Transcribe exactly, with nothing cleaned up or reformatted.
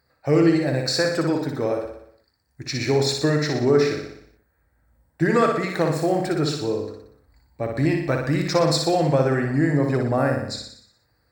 holy and acceptable to God, which is your spiritual worship. Do not be conformed to this world, but be, but be transformed by the renewing of your minds,